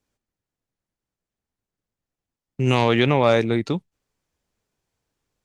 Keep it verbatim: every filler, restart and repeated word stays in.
No, yo no bailo, ¿y tú?